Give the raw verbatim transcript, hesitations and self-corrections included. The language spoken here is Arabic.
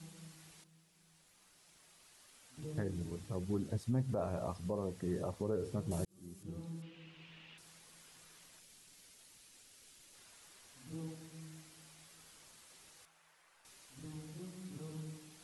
حلو. طب والاسماك بقى اخبارك ايه؟ اخبار الاسماك معاك ايه فيها؟